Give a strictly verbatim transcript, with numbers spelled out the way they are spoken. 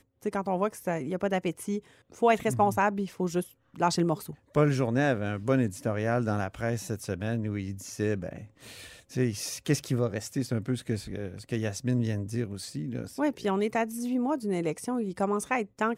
Tu sais, quand on voit qu'il n'y a pas d'appétit, il faut être responsable, il faut juste lâcher le morceau. Paul Journet avait un bon éditorial dans la presse cette semaine où il disait, ben, tu sais, qu'est-ce qui va rester? C'est un peu ce que, ce que Yasmine vient de dire aussi. Oui, puis on est à dix-huit mois d'une élection. Il commencerait à être temps